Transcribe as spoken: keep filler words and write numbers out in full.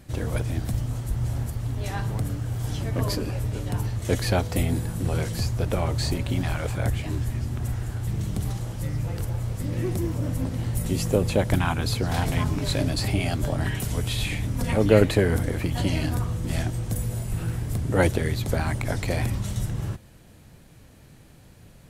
They're with him. Yeah. Acce accepting licks, the dog seeking out affection. He's still checking out his surroundings and his handler, which he'll go to if he can. Yeah. Right there, he's back. Okay.